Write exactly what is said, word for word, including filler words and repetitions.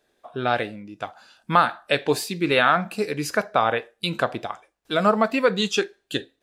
la rendita, ma è possibile anche riscattare in capitale. La normativa dice che